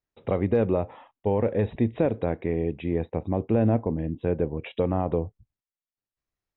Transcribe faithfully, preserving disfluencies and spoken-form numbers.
travidebla por esti certa ke ĝi estas malplena komence de voĉdonado.